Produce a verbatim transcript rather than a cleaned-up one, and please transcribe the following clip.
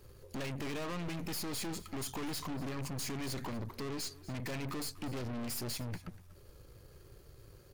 La integraban veinte socios, los cuales cubrían funciones de conductores, mecánicos y de administración.